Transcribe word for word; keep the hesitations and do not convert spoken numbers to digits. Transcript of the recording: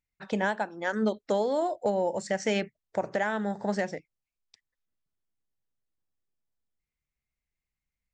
más que nada caminando todo o, o se hace por tramos? ¿Cómo se hace?